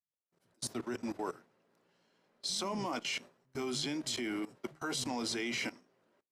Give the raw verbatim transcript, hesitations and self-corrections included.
is the written word. So much goes into the personalization